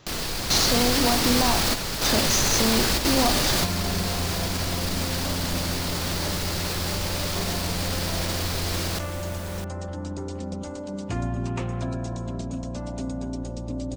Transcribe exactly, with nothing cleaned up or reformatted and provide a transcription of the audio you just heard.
Say what love, please say what.